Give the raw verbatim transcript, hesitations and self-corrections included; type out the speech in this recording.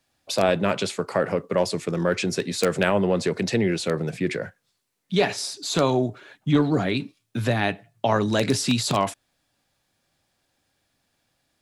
side, not just for CartHook, but also for the merchants that you serve now and the ones you'll continue to serve in the future? Yes. So you're right that our legacy software